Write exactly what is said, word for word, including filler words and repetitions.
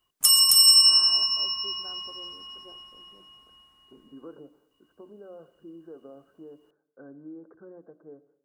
A odtých vám poviem niečo ďalšie. Výborne. Spomínala si, že vlastne niektoré také